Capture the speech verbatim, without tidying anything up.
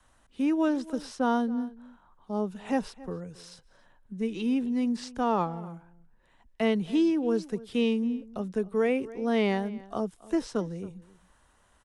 He was the son of Hesperus, the evening star, and he was the king of the great land of Thessaly.